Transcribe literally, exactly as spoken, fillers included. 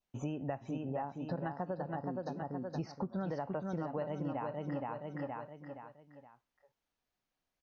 da figlia, torna a casa da Parigi, discutono della prossima guerra in Iraq.